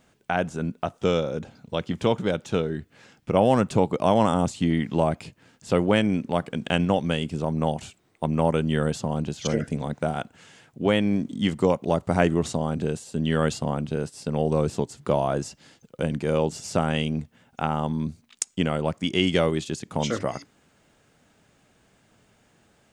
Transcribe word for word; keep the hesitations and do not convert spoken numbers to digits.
adds an, a third. Like you've talked about two, but I want to talk. I want to ask you, like, so when, like, and, and not me because I'm not, I'm not a neuroscientist or sure. anything like that. When you've got like behavioural scientists and neuroscientists and all those sorts of guys and girls saying, um, you know, like the ego is just a construct. Sure.